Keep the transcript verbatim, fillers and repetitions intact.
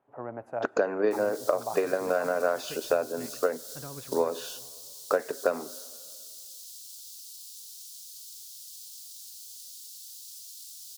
perimeter. The convener of Telangana Rashtra Sadhan Front was Katakam.